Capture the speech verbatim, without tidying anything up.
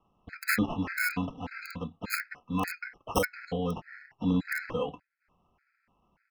The back,